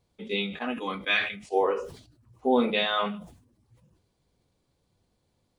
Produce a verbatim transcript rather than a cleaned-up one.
thing, kind of going back and forth, pulling down.